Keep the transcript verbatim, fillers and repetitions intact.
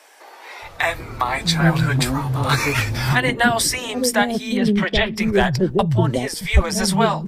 and my childhood trauma. And it now seems that he is projecting that upon his viewers as well.